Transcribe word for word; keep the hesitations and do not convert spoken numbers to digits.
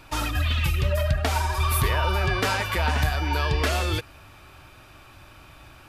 Feeling like I have no